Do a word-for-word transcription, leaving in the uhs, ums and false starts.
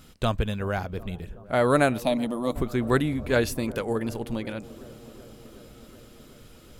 dump it into R A B if needed. All right, we're running out of time here, but real quickly, where do you guys think that Oregon is ultimately going to